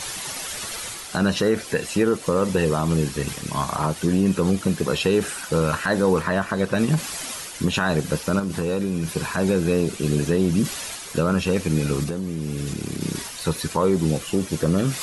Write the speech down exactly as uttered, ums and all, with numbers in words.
انا شايف تأثير القرار ده هيبقى عامل ازاي. هتقولي انت ممكن تبقى شايف حاجة والحقيقة حاجة تانية، مش عارف، بس انا بتهيالي ان في الحاجة زي اللي زي دي لو انا شايف ان اللي قدامي ساتسفايد ومبسوط وتمام